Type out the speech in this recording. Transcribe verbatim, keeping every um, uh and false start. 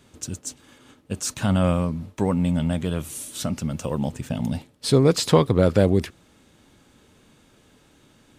It's it's, it's kind of broadening a negative sentiment toward multifamily. So let's talk about that with